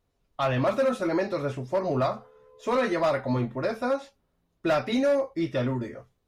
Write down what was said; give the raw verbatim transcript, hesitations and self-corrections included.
Además de los elementos de su fórmula, suele llevar como impurezas platino y telurio.